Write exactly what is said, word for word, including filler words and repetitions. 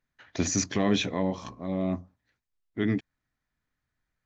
Das ist, glaube ich, auch äh, irgendwie